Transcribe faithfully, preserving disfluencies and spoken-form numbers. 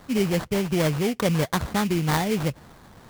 des espèces d'oiseaux comme le harfang des neiges